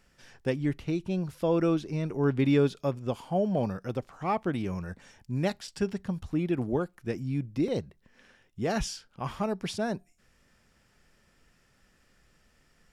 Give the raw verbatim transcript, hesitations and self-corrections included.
that you're taking photos and or videos of the homeowner or the property owner next to the completed work that you did. Yes, one hundred percent.